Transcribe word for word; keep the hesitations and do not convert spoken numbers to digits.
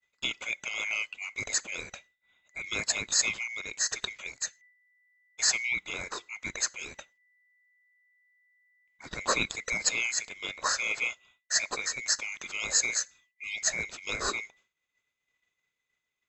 A brick dialogue will be displayed, and will take several minutes to complete. A summary blank will be displayed. To complete the details of the manual server, such as install devices, routes and information,